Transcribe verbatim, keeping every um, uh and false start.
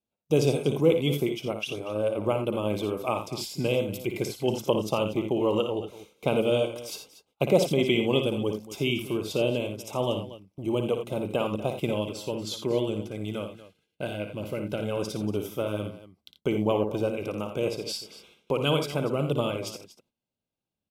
There's a, a great new feature, actually, a, a randomizer of artists' names, because once upon a time people were a little kind of irked. I guess me being one of them with T for a surname, Talon, you end up kind of down the pecking order, so on the scrolling thing, you know, uh, my friend Danny Ellison would have um, been well represented on that basis. But now it's kind of randomised.